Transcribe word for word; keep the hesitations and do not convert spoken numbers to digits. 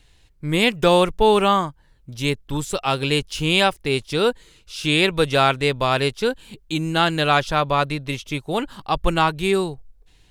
में डौर-भौर आं जे तुस अगले छें हफ्तें च शेयर बजार दे बारे च इन्ना निराशावादी द्रिश्टीकोण अपनागेओ।